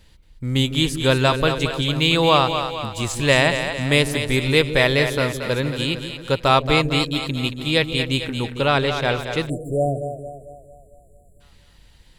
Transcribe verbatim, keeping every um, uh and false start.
मिगी इस गल्ला पर जकीन नेईं होआ जिसलै में इस बिरले पैह्‌ले संस्करण गी कताबें दी इक निक्की हट्टी दी इक नुक्करा आह्‌ले शैल्फ च दिक्खेआ।